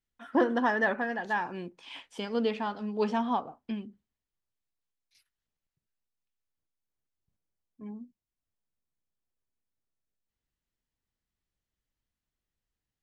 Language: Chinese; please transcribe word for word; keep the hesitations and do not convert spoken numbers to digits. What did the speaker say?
那还有点范围有点大。嗯，行，陆地上的，嗯，我想好了。嗯嗯，